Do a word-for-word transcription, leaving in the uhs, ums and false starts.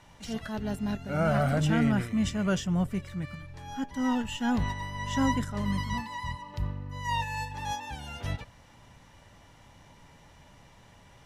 قبل از مرگ برم. چند وقت میشه با شما فکر میکنم، حتی شو شو خواب میکنم.